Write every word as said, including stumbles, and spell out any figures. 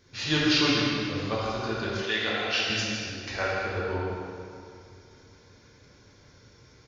Vier Beschuldigten verfrachtete der Pfleger anschließend in die Kerker der Burg.